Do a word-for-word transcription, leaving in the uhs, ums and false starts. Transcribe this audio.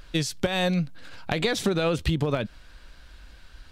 It's been, I guess for those people that